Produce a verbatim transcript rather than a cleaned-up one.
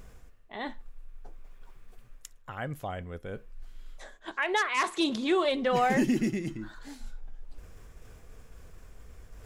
Eh. I'm fine with it. I'm not asking you, Indoor.